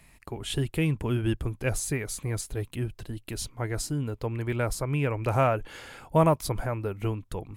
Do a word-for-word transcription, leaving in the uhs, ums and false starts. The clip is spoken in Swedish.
Gå kika in på ui.se snedstreck utrikesmagasinet om ni vill läsa mer om det här och annat som händer runt om